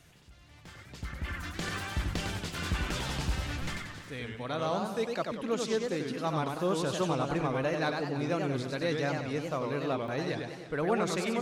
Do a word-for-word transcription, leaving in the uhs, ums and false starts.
Temporada once, capítulo siete. Llega marzo, se asoma la primavera y la comunidad universitaria ya empieza a oler la paella. Pero bueno, seguimos